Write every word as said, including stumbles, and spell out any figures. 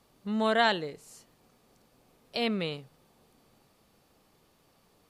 Morales, M.